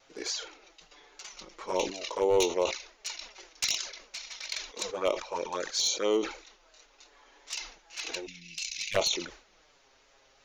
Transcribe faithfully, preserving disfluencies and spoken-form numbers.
this part will go over, over that part like so, and gas will